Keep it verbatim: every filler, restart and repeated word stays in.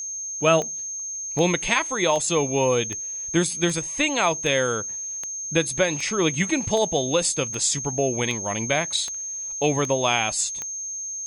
Well, well, McCaffrey also would. There's there's a thing out there that's been true. Like, you can pull up a list of the Super Bowl winning running backs over the last